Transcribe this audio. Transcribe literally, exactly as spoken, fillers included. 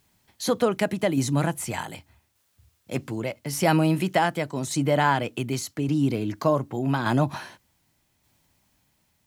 sotto il capitalismo razziale. Eppure siamo invitati a considerare ed esperire il corpo umano